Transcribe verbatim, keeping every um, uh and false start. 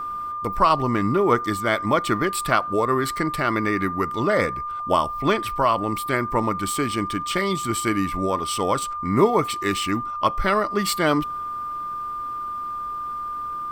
The problem in Newark is that much of its tap water is contaminated with lead. While Flint's problems stem from a decision to change the city's water source, Newark's issue apparently stems